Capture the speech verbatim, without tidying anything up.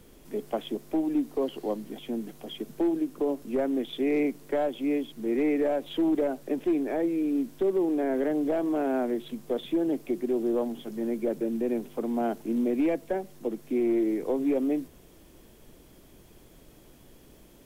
de espacios públicos o ampliación de espacios públicos, llámese calles, veredas, sura, en fin, hay toda una gran gama de situaciones que creo que vamos a tener que atender en forma inmediata, porque obviamente